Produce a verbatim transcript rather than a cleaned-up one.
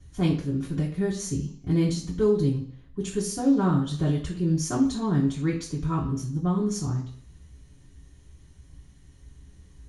thanked them for their courtesy, and entered the building, which was so large that it took him some time to reach the apartments of the Barmecide.